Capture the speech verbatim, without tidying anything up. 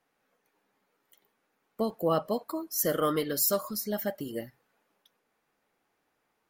Poco a poco se rome los ojos la fatiga.